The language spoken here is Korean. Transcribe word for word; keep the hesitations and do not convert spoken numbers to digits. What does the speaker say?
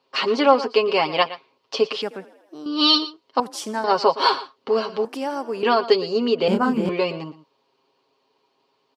간지러워서 깬 게 아니라 제 귀옆을 이 하고 지나가서 뭐야 모기야 하고 일어났더니 이미 내 방에 물려있는